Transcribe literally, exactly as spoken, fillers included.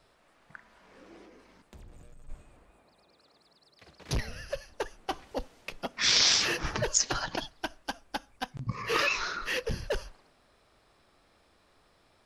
That's funny.